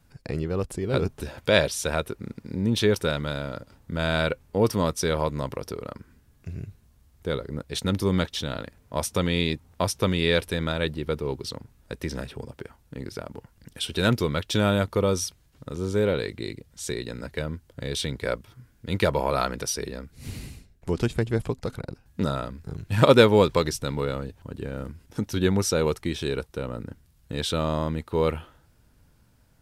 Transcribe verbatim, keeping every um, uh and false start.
ennyivel a cél előtt? Hát persze, hát nincs értelme, mert ott van a cél hat napra tőlem. Uh-huh. Tényleg, és nem tudom megcsinálni. Azt, ami, azt, amiért én már egy éve dolgozom. Egy tizenegy hónapja igazából. És hogyha nem tudom megcsinálni, akkor az, az azért eléggé szégyen nekem, és inkább, inkább a halál, mint a szégyen. Volt, hogy fegyver fogtak rád? Nem. nem. Ja, de volt Pakisztánban olyan, hogy, hogy hát ugye muszáj volt kísérettel menni. És amikor